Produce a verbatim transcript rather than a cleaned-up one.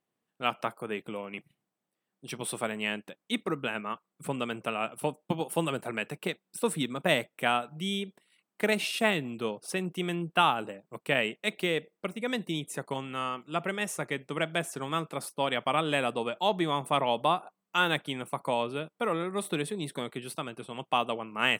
l'attacco dei cloni. Non ci posso fare niente. Il problema fondamentale, fo- fondamentalmente è che sto film pecca di crescendo sentimentale, ok? E che praticamente inizia con uh, la premessa che dovrebbe essere un'altra storia parallela dove Obi-Wan fa roba, Anakin fa cose, però le loro storie si uniscono perché giustamente sono Padawan maestri.